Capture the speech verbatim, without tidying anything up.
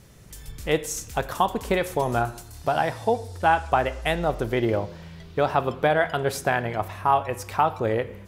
It's a complicated formula, but I hope that by the end of the video, you'll have a better understanding of how it's calculated